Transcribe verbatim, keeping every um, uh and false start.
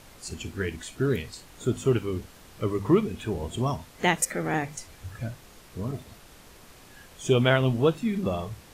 such a great experience. So it's sort of a, a recruitment tool as well. That's correct. Okay, wonderful. So Marilyn, what do you love